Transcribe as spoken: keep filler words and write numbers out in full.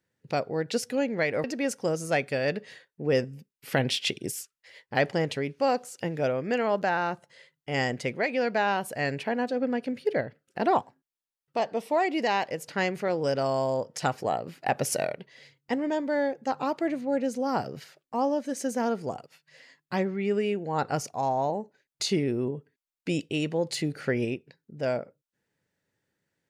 but we're just going right over to be as close as I could with French cheese. I plan to read books and go to a mineral bath and take regular baths and try not to open my computer at all. But before I do that, it's time for a little tough love episode. And remember, the operative word is love. All of this is out of love. I really want us all to be able to create the